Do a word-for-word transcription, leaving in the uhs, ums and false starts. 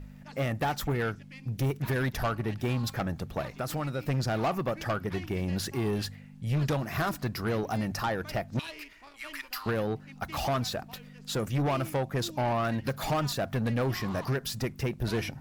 And that's where ga- very targeted games come into play. That's one of the things I love about targeted games is you don't have to drill an entire technique. You can drill a concept. So if you want to focus on the concept and the notion that grips dictate position,